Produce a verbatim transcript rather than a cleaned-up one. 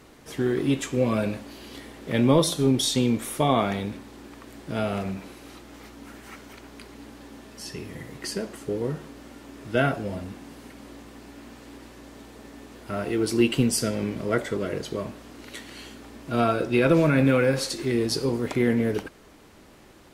through each one, and most of them seem fine. Um, let's see here, except for that one. Uh, it was leaking some electrolyte as well. Uh, the other one I noticed is over here near the